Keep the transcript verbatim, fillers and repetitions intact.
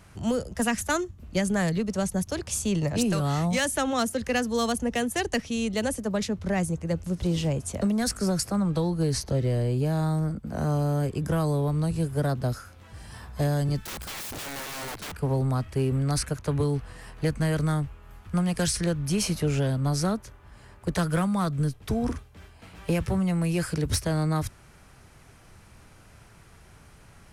мы, Казахстан, я знаю, любит вас настолько сильно, и что я. я сама столько раз была у вас на концертах, и для нас это большой праздник, когда вы приезжаете. У меня с Казахстаном долгая история. Я э, играла во многих городах, э, не только в Алматы. У нас как-то был лет, наверное, ну, мне кажется, лет десять уже назад, какой-то громадный тур. И я помню, мы ехали постоянно на авто.